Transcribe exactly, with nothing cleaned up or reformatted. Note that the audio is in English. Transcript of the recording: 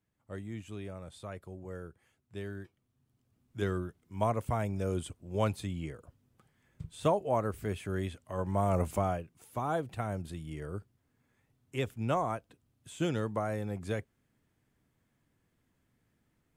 are usually on a cycle where they're they're modifying those once a year. Saltwater fisheries are modified five times a year, if not sooner, by an exec.